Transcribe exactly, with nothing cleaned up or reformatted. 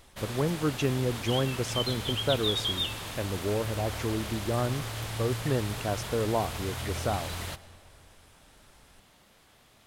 But when Virginia joined the Southern Confederacy and the war had actually begun, both men cast their lot with the South.